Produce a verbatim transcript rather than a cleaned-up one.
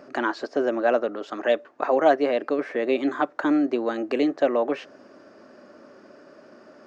ganacsatada magaalada Dhuusamareeb. Waxa uu raadiyaha erga u sheegay in habkan diiwaangelinta loogu